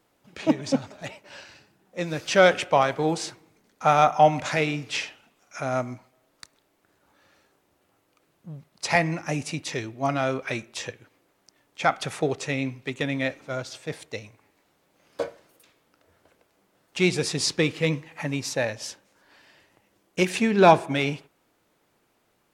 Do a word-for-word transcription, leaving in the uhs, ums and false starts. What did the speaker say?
pews, aren't they? In the church Bibles, uh, on page um, ten eighty-two, ten eighty-two, chapter fourteen, beginning at verse fifteen. Jesus is speaking and he says, "If you love me,